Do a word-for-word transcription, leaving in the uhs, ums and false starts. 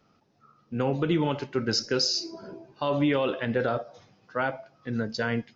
Nobody wanted to discuss how we all ended up trapped in a giant